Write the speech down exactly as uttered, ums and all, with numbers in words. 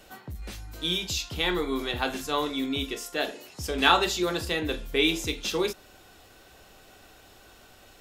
Each camera movement has its own unique aesthetic. So now that you understand the basic choice